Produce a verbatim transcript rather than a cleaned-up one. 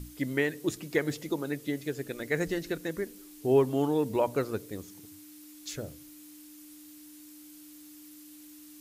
कि मैं उसकी केमिस्ट्री को मैंने चेंज कैसे करना है। कैसे चेंज करते हैं? फिर हार्मोनल ब्लॉकर्स लगते हैं उसको। अच्छा,